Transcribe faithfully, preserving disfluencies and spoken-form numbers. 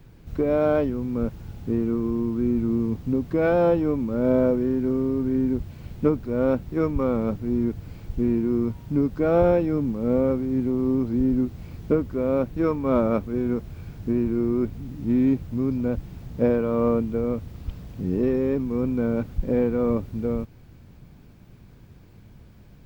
Kayuma, Viru, Viru, no Kayuma, Viru, Viru, no Kayuma, Viru, Viru, no Kayuma, Viru, Viru, no Kayuma, Viru, Viru, Imuna, Erondo, Imuna, Erondo.